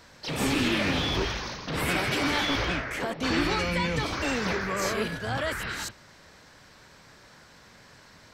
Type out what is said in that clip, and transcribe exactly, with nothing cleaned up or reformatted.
勝手に